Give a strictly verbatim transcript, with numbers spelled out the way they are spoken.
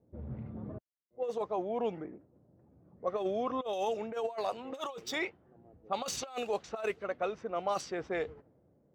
ఒక ఊరు ఉంది. ఒక ఊర్లో ఉండే వాళ్ళందరూ వచ్చి సంవత్సరానికి ఒకసారి ఇక్కడ కలిసి నమాజ్ చేసే